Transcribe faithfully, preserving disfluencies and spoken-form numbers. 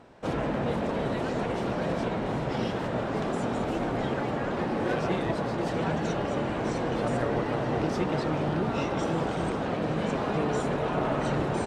Sí, que son